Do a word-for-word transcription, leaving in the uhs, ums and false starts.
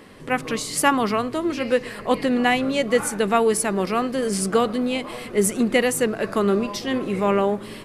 Sprawczość samorządom, żeby o tym najmie decydowały samorządy zgodnie z interesem ekonomicznym i wolą